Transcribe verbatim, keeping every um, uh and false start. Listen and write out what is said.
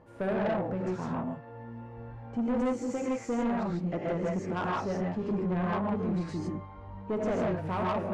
fyrre-årsbetragter. De næste seks afsnit af Danske Drabsager kigger vi nærmere på livstid. Jeg taler med fagfolk